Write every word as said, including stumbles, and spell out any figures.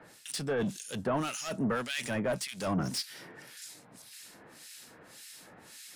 to the Donut Hut in Burbank, and I got two donuts.